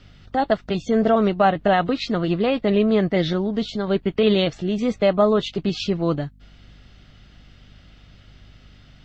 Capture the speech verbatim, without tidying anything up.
Татов при синдроме Барретта обычно выявляет элементы желудочного эпителия в слизистой оболочке пищевода.